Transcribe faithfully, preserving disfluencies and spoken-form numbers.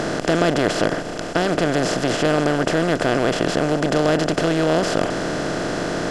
Then, my dear sir, I am convinced that these gentlemen return your kind wishes, and will be delighted to kill you also.